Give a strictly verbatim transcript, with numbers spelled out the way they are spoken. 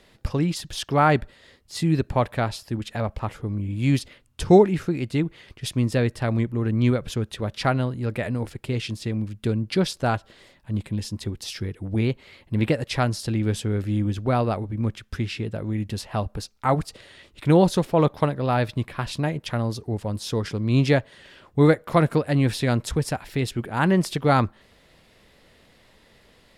please subscribe to the podcast through whichever platform you use. Totally free to do. Just means every time we upload a new episode to our channel, you'll get a notification saying we've done just that, and you can listen to it straight away. And if you get the chance to leave us a review as well, that would be much appreciated. That really does help us out. You can also follow Chronicle Live's Newcastle United channels over on social media. We're at Chronicle N U F C on Twitter, Facebook and Instagram.